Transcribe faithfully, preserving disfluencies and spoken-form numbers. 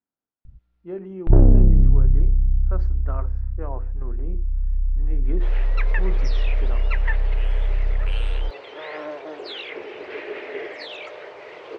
Yal yiwen ad ittwali taṣeddart iɣef nuli nnig-s ur d-yečči kra.